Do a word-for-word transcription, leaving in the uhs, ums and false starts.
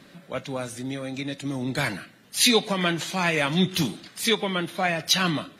watu wa Azimio wengine tumeungana, sio kwa manufaa ya mtu, sio kwa manufaa ya chama,